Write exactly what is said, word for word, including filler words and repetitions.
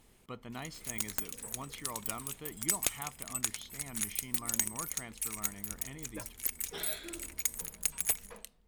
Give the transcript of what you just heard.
But the nice thing is that once you're all done with it, you don't have to understand machine learning or transfer learning or any of these.